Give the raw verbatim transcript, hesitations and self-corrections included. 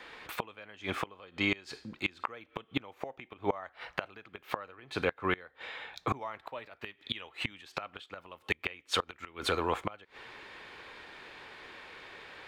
full of energy and full of ideas is great. But, you know, for people who are that little bit further into their career, who aren't quite at the, you know, huge established level of the Gates or the Druids or the Rough Magic,